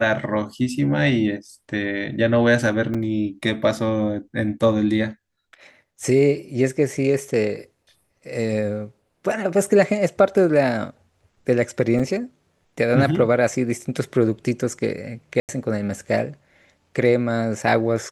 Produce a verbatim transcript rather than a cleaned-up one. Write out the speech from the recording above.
estar rojísima y este ya no voy a saber ni qué pasó en todo el día. Sí, y es que sí, este, eh, bueno, pues que la gente es parte de la, de la experiencia. Te dan a Ujú. probar así distintos productitos que, que hacen con el mezcal, cremas, aguas